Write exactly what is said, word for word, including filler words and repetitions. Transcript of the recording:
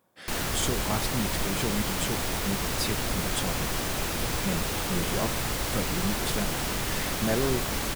Så resten af ekspeditionen de to meter tæt under toppen, men nåede de op, før de endnu forsvandt. Mallory